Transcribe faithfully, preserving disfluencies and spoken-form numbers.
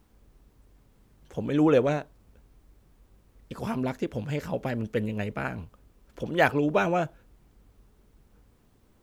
ผมไม่รู้เลยว่าอีกความรักที่ผมให้เขาไปมันเป็นยังไงบ้างผมอยากรู้บ้างว่า